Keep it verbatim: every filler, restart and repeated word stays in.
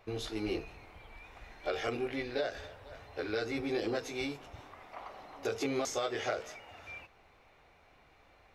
المسلمين. الحمد لله الذي بنعمته تتم الصالحات.